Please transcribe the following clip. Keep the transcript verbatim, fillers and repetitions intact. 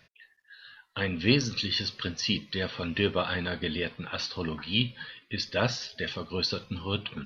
Ein wesentliches Prinzip der von Döbereiner gelehrten Astrologie ist das der vergrößerten Rhythmen.